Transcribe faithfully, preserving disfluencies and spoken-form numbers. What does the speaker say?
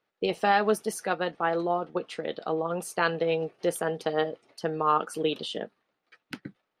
The affair was discovered by Lord Wictred, a long-standing dissenter to Mark's leadership.